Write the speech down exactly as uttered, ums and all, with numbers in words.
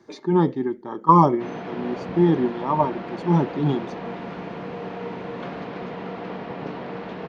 Üks kõnekirjutaja Kaarjat on ministeeriumi avalike suhete inimesed.